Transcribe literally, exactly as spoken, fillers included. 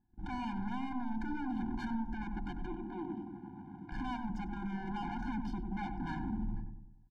แต่แม่มันก็ยังเห็นทำตัวปกติอยู่ใครจะไปรู้ว่าเขาคิดแบบนั้น